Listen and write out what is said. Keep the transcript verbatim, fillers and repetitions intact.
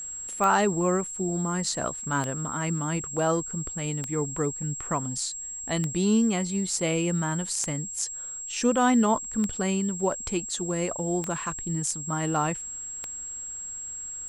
If I were a fool myself, madam, I might well complain of your broken promise, and being, as you say, a man of sense, should I not complain of what takes away all the happiness of my life?